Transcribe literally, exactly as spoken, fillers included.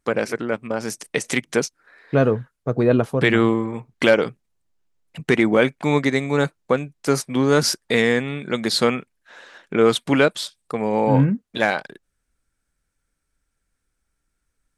para hacerlas más est- estrictas, Claro, para cuidar la forma. pero claro, pero igual como que tengo unas cuantas dudas en lo que son los pull-ups, como Mm, la,